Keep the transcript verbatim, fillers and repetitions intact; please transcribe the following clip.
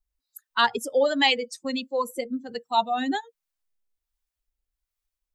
Uh, it's automated twenty-four seven for the club owner.